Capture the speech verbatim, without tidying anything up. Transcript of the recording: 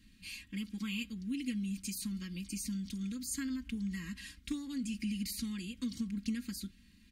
le point wilgami ti somba meti son tundop sanma tunda to on dik ligir sonri on ko Burkina Faso